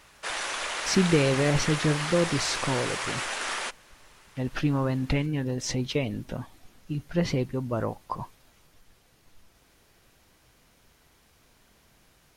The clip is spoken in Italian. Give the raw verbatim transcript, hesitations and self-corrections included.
Si deve ai sacerdoti scolopi. Nel primo ventennio del Seicento, il presepio barocco.